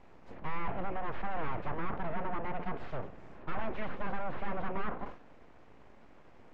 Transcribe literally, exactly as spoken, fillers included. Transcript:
Uh, e número fora, a mapa, programa da América do Sul. Além disso, nós anunciamos a mapa